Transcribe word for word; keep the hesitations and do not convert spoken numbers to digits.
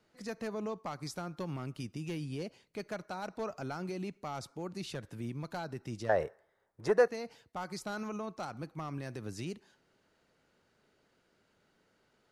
ਜਥੇ ਵੱਲੋਂ ਪਾਕਿਸਤਾਨ ਤੋਂ ਮੰਗ ਕੀਤੀ ਗਈ ਹੈ ਕਿ ਕਰਤਾਰਪੁਰ ਅਲਾਂਘੇ ਲਈ ਪਾਸਪੋਰਟ ਦੀ ਸ਼ਰਤ ਵੀ ਮੁਕਾ ਦਿੱਤੀ ਜਾਏ, ਜਿਹਦੇ ਤੇ ਪਾਕਿਸਤਾਨ ਵੱਲੋਂ ਧਾਰਮਿਕ ਮਾਮਲਿਆਂ ਦੇ ਵਜ਼ੀਰ